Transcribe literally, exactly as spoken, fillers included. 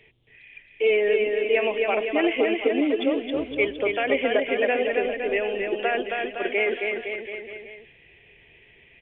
Eh, digamos, parciales se dice mucho, el total es en la primera vez que se ve un total, porque es...